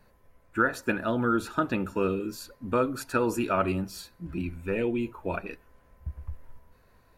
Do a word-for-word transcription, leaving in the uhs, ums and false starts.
Dressed in Elmer's hunting clothes, Bugs tells the audience, Be vewy quiet.